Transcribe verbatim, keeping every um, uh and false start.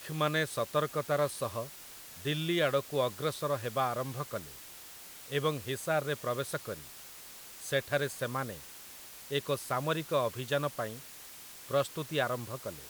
ଶିଖ୍‌ମାନେ ସତର୍କତାର ସହ ଦିଲ୍ଲୀ ଆଡ଼କୁ ଅଗ୍ରସର ହେବା ଆରମ୍ଭ କଲେ ଏବଂ ହିସାର୍‌ରେ ପ୍ରବେଶ କରି ସେଠାରେ ସେମାନେ ଏକ ସାମରିକ ଅଭିଯାନ ପାଇଁ ପ୍ରସ୍ତୁତି ଆରମ୍ଭ କଲେ ।